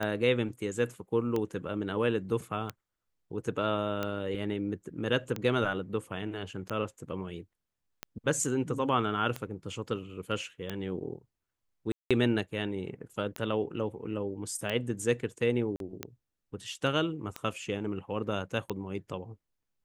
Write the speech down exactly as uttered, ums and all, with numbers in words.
جايب امتيازات في كله وتبقى من اوائل الدفعة، وتبقى يعني مت- مرتب جامد على الدفعة يعني عشان تعرف تبقى معيد. بس انت طبعا انا عارفك انت شاطر فشخ يعني و... ويجي منك يعني، فانت لو لو لو مستعد تذاكر تاني و... وتشتغل، ما تخافش يعني من الحوار ده، هتاخد معيد طبعا.